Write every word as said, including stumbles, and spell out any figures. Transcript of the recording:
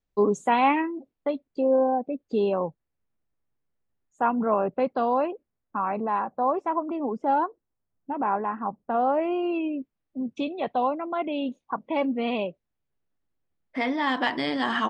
Từ sáng tới trưa tới chiều, xong rồi tới tối. Hỏi là tối sao không đi ngủ sớm, nó bảo là học tới chín giờ tối nó mới đi học thêm về. Thế là bạn ấy là học